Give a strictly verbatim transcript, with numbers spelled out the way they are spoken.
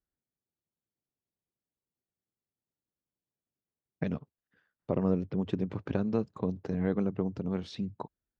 Bueno, para no tenerte mucho tiempo esperando, continuaré con la pregunta número cinco.